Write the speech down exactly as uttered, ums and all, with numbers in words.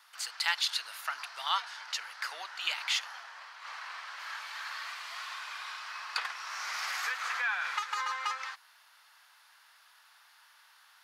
It's attached to the front bar to record the action. Good to go.